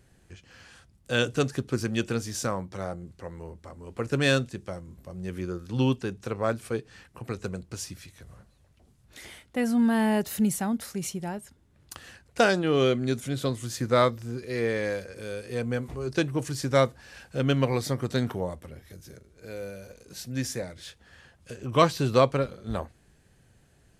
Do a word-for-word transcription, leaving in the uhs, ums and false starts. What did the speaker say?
Uh, tanto que depois a minha transição para, para, o, meu, para o meu apartamento e para, para a minha vida de luta e de trabalho foi completamente pacífica. Não é? Tens uma definição de felicidade? Tenho. A minha definição de felicidade é, é a mesma. Eu tenho com a felicidade a mesma relação que eu tenho com a ópera. Quer dizer, uh, se me disseres, uh, gostas de ópera? Não.